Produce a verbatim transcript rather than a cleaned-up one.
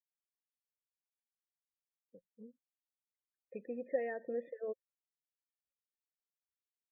Hı. Peki hiç hayatında şey oldu